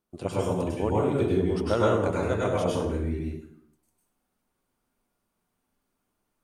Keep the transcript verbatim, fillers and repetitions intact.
Contrajo matrimonio y debió buscar una carrera para sobrevivir.